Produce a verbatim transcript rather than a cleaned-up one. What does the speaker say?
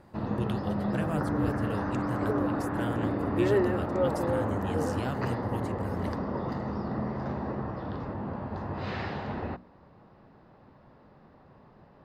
Budú od prevádzkovateľov internetových stránok vyžadovať odstránenie zjavne protiprávne.